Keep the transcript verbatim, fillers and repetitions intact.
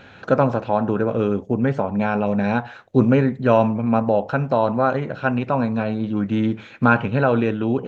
ก็ต้องสะท้อนดูด้วยว่าเออคุณไม่สอนงานเรานะคุณไม่ยอมมาบอกขั้นตอนว่าเอ้ยขั้นนี้ต้องยังไงอยู่ดีมาถึงให้เราเรียนรู้